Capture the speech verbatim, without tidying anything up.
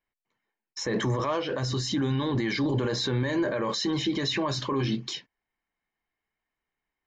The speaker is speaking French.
Cet ouvrage associe le nom des jours de la semaine à leur signification astrologique.